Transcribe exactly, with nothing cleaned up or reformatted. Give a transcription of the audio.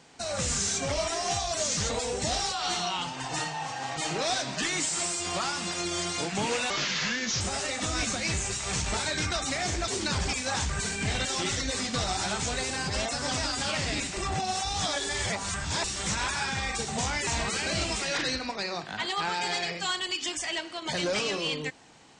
Gis! Bang! Umulan! Gis! Bakit mga sais? Bakit dito? Meron akong nakita. Meron akong nakita dito. Alam ko na yung nakita ko niya. Hi! Good morning! Tayo naman kayo, tayo naman kayo. Alam mo, pag nalanig to, ano ni Jugs, alam ko maganda yung interview.